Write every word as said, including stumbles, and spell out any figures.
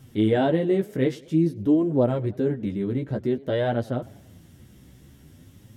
Arla fresh चीज दोन वरां भितर डिलिव्हरी खातीर तयार आसा?